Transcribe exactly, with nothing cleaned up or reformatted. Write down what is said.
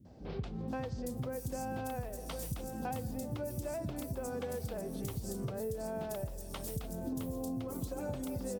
I sympathize, I sympathize with all the side chicks in my life. Ooh, I'm sorry, they